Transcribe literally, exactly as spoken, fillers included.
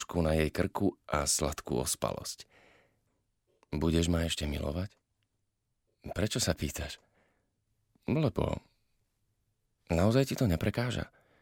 na jej krku a sladkú ospalosť. Budeš ma ešte milovať? Prečo sa pýtaš? Lebo naozaj ti to neprekáža.